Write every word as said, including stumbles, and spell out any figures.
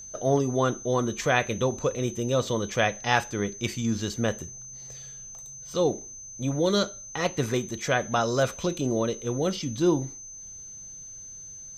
the only one on the track and don't put anything else on the track after it if you use this method. So you want to activate the track by left clicking on it, and once you do,